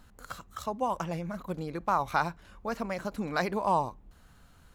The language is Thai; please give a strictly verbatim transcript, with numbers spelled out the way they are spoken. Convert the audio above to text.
เขาบอกอะไรมากกว่านี้หรือเปล่าคะว่าทำไมเขาถึงไล่ดูออก